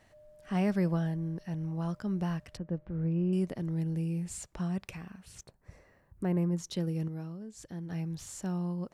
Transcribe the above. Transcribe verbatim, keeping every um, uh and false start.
Hi, everyone, and welcome back to the Breathe and Release podcast. My name is Jillian Rose, and I am so